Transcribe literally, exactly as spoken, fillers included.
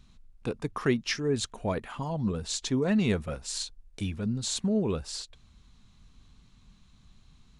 that the creature is quite harmless to any of us, even the smallest.